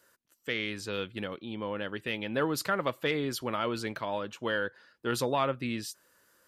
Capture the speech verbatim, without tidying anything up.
phase of, you know, emo and everything. And there was kind of a phase when I was in college where there's a lot of these